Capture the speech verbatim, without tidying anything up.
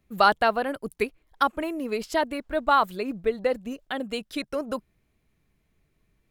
ਵਾਤਾਵਰਣ ਉੱਤੇ ਆਪਣੇ ਨਿਵੇਸ਼ਾਂ ਦੇ ਪ੍ਰਭਾਵ ਲਈ ਬਿਲਡਰ ਦੀ ਅਣਦੇਖੀ ਤੋਂ ਦੁੱਖ